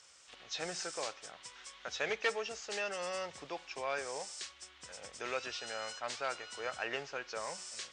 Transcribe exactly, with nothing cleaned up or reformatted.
재밌을 것 같아요. 그러니까 재밌게 보셨으면은 구독, 좋아요 네, 눌러주시면 감사하겠고요. 알림 설정